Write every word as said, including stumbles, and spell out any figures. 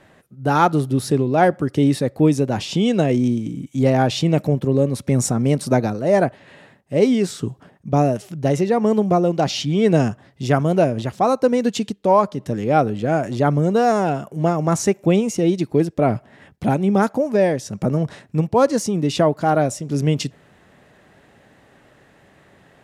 dados do celular, porque isso é coisa da China e, e é a China controlando os pensamentos da galera. É isso. Ba- Daí você já manda um balão da China, já manda, já fala também do TikTok, tá ligado? Já, já manda uma, uma sequência aí de coisa pra, pra animar a conversa. Pra não, não pode, assim, deixar o cara simplesmente